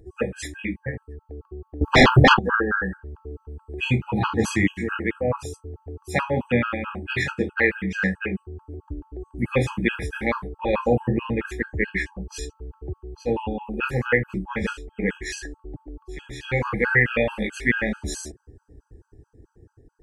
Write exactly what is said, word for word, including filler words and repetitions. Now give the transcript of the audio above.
because this have uh, overblown expectations. So this is very good kind of place. It's a very long experience.